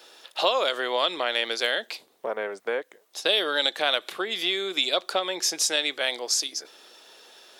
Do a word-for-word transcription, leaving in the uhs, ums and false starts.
Hello everyone, my name is Eric. My name is Nick. Today we're going to kind of preview the upcoming Cincinnati Bengals season.